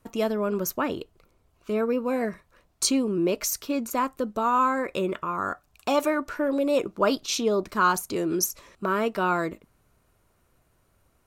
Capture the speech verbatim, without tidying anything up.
the other one was white. There we were, two mixed kids at the bar in our ever-permanent white shield costumes. My God.